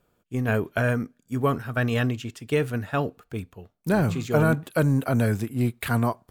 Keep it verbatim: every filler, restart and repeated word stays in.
you know, um, you won't have any energy to give and help people. No, which is your... and, I, and I know that you cannot